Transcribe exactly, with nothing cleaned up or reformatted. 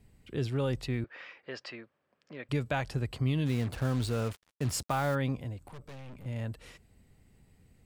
is really to is to you know give back to the community in terms of inspiring and equipping and